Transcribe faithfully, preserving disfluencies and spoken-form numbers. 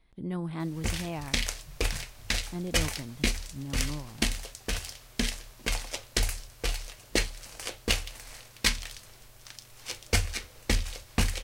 but no hand was there, and it opened no more.